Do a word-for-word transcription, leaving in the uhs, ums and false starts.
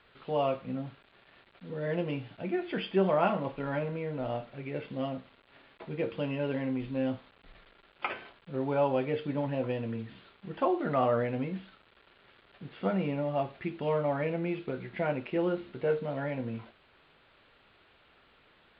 o'clock, you know. We're our enemy. I guess they're still, or I don't know if they're our enemy or not. I guess not. We got plenty of other enemies now. Or, well, I guess we don't have enemies. We're told they're not our enemies. It's funny, you know, how people aren't our enemies, but they're trying to kill us, but that's not our enemy.